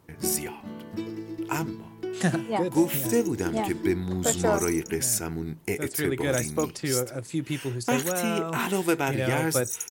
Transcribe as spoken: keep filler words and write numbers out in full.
زیاد. اما گفته بودم که به موضوعای قصه‌مون اعتباری نیست. وقتی علاوه بر یزد